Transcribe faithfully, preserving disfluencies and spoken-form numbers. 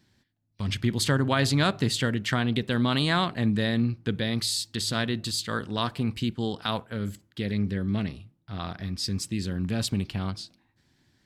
A bunch of people started wising up. They started trying to get their money out. And then the banks decided to start locking people out of getting their money. Uh, and since these are investment accounts,